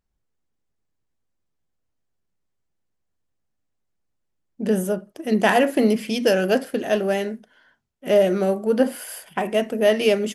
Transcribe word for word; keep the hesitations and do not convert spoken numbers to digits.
بالظبط. انت عارف ان في درجات في الالوان آه، موجودة في حاجات غالية مش